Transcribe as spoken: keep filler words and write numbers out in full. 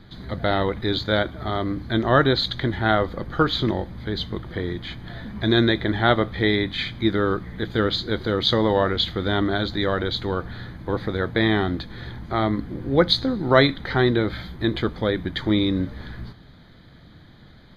about is that um, an artist can have a personal Facebook page, and then they can have a page either if they're a, if they're a solo artist for them as the artist or or for their band. Um, what's the right kind of interplay between